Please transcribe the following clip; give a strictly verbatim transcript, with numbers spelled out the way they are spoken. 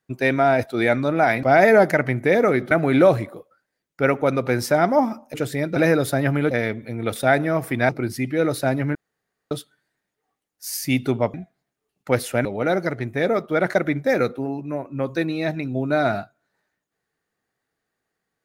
un tema estudiando online. Papá era carpintero y era muy lógico. Pero cuando pensamos ochocientos de los años mil ochocientos, eh, en los años finales, principios de los años mil ochocientos, si tu papá, pues suena, tu abuelo era carpintero, tú eras carpintero, tú no, no tenías ninguna